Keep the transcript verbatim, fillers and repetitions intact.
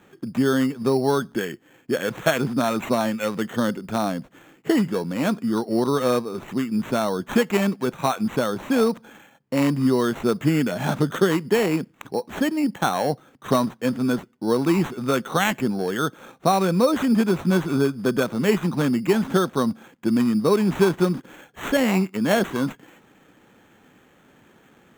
during the workday. Yeah, that is not a sign of the current times. Here you go, ma'am. Your order of sweet and sour chicken with hot and sour soup and your subpoena. Have a great day. Well, Sidney Powell, Trump's infamous Release the Kraken lawyer, filed a motion to dismiss the, the defamation claim against her from Dominion Voting Systems, saying, in essence,